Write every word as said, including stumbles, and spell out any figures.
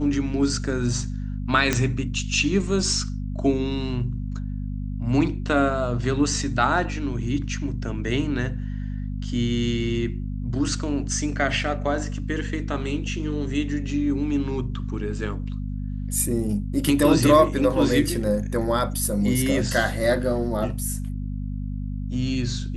de músicas mais repetitivas, com muita velocidade no ritmo também, né? Que buscam se encaixar quase que perfeitamente em um vídeo de um minuto, por exemplo. Sim, e que inclusive, tem um drop normalmente, né? Tem um ápice a música, ela carrega um ápice. Isso.